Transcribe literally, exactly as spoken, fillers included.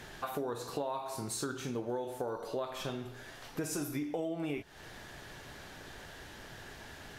Forest clocks and searching the world for our collection. This is the only